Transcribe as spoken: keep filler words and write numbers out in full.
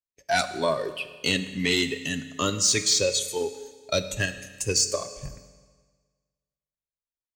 at large and made an unsuccessful attempt to stop him.